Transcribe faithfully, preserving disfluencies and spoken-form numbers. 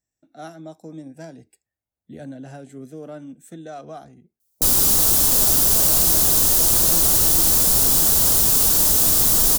أعمق من ذلك، لأن لها جذورا في اللاوعي.